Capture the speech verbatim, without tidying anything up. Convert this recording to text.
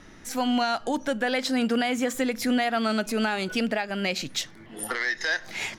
От далечна Индонезия селекционера на националния тим Драган Нешич. Здравейте!